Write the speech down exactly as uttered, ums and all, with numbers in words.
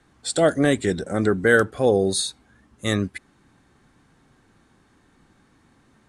Stark naked under bare poles in